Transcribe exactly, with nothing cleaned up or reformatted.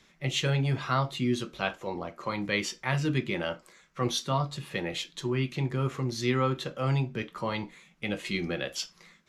and showing you how to use a platform like Coinbase as a beginner from start to finish to where you can go from zero to owning Bitcoin in a few minutes.